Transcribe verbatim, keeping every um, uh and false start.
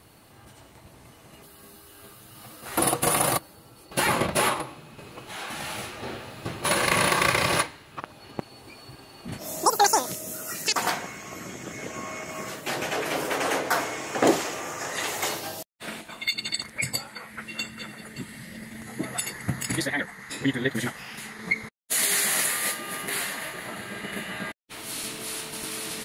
This is the hanger. We need to lift the machine up.